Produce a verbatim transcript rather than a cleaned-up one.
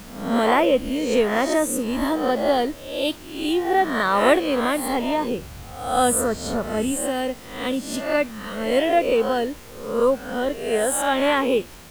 मला येथील जेवणाच्या सुविधांबद्दल एक तीव्र नावड निर्माण झाली आहे. अस्वच्छ परिसर आणि चिकट घाणेरडे टेबल खरोखर किळसवाणे आहेत.